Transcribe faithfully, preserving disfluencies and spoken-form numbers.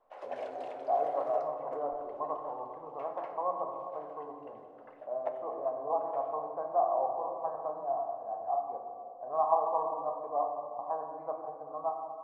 ان انا احاول اطور من نفسي بقى في حاجه جديده، بحيث ان انا